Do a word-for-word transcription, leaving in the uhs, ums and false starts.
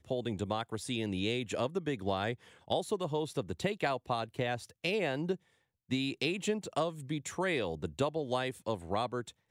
Upholding Democracy in the Age of the Big Lie, also the host of the Takeout podcast and the Agent of Betrayal, The Double Life of Robert